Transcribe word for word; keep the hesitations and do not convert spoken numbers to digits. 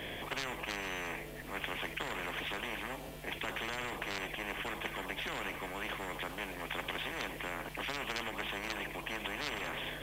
Creo que nuestro sector, el oficialismo, está claro que tiene fuertes convicciones, como dijo también nuestra presidenta. Nosotros tenemos que seguir discutiendo ideas.